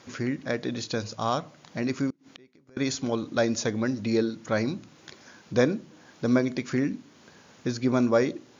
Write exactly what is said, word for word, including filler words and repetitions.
field at a distance r, and if you take a very small line segment dl prime, then the magnetic field is given by